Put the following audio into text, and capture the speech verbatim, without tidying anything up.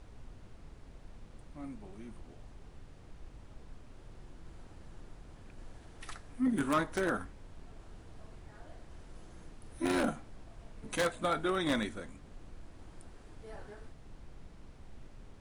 Unbelievable. He's right there. Yeah. The cat's not doing anything.